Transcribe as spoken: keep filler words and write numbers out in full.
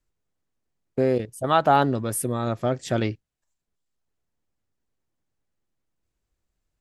ايه، سمعت عنه بس ما اتفرجتش عليه.